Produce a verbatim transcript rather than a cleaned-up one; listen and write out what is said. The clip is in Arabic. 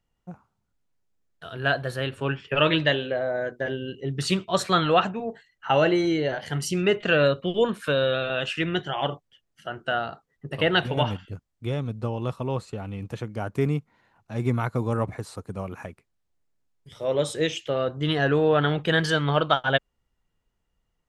لا ده زي الفل يا راجل. ده ال ده ال- البسين اصلا لوحده حوالي خمسين متر طول في عشرين متر عرض. فانت انت طب كأنك في جامد بحر. ده، جامد ده والله. خلاص يعني انت شجعتني، اجي معاك اجرب حصة كده ولا حاجة. خلاص قشطة، اديني الو، انا ممكن انزل النهارده على